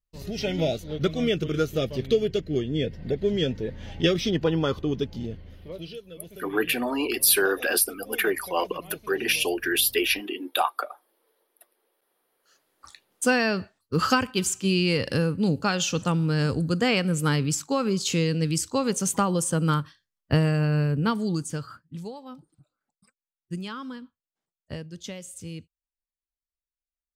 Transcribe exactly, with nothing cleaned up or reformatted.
Слушаем вас. Документы предоставьте. Кто вы такой? Нет. Документы. Я вообще не понимаю, кто вы такие. Originally, it served as the military club of the British soldiers stationed in Dhaka. Це харківські, ну, кажуть, що там УБД, я не знаю, військові чи не військові. Це сталося на, на вулицях Львова днями до честі